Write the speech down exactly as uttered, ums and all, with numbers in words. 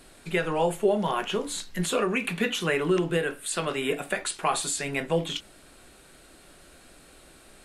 together all four modules and sort of recapitulate a little bit of some of the effects processing and voltage